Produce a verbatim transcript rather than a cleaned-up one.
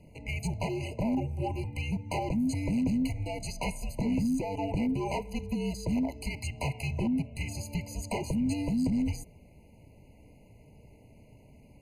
Just get some space, I don't have the heart for this. I can't keep picking up the pieces, fixing scars from this.